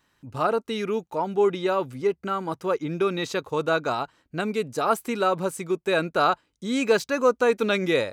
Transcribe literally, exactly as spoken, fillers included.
ಭಾರತೀಯ್ರು Cambodia, Vietnam ಅಥ್ವಾ ಇಂಡೋನೇಷ್ಯಾಕ್ ಹೋದಾಗ ನಮ್ಗೆ ಜಾಸ್ತಿ ಲಾಭ ಸಿಗುತ್ತೆ ಅಂತ ಈಗಷ್ಟೇ ಗೊತ್ತಾಯ್ತು ನಂಗೆ!